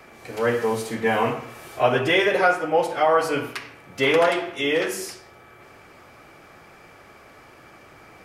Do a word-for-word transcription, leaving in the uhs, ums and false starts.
You can write those two down. Uh, the day that has the most hours of daylight is